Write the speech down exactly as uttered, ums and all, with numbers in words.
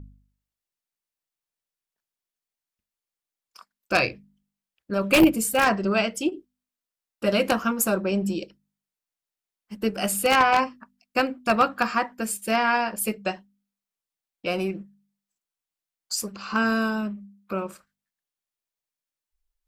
طيب لو كانت الساعة دلوقتي تلاتة وخمسة وأربعين دقيقة، هتبقى الساعة كم تبقى حتى الساعة ستة؟ يعني سبحان، برافو.